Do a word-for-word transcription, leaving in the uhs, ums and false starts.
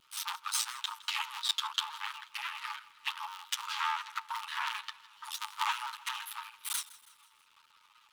four percent of Kenya's total land area and home to half the one-third of the wild elephants.